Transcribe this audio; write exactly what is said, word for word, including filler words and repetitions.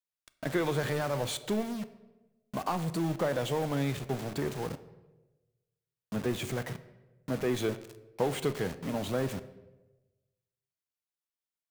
Dan kun je wel zeggen, ja, dat was toen. Maar af en toe kan je daar zomaar mee geconfronteerd worden. Met deze vlekken. Met deze hoofdstukken in ons leven.